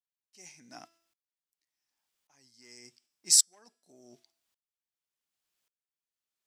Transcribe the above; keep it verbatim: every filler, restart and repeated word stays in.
कहना। आइए इस वर्ड को